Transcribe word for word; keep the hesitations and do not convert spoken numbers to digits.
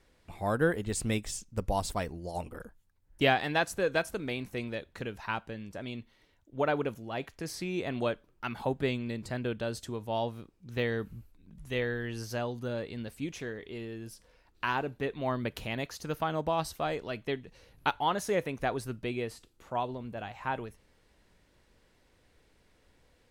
harder. It just makes the boss fight longer. Yeah, and that's the that's the main thing that could have happened. I mean, what I would have liked to see, and what I'm hoping Nintendo does to evolve their their Zelda in the future, is add a bit more mechanics to the final boss fight. Like, they're honestly, I think that was the biggest problem that I had with